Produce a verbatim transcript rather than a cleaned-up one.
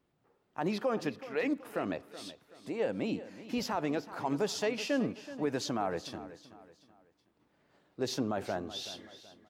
And he's going to drink from it. Dear me, he's having a conversation with the Samaritan. Listen, my friends,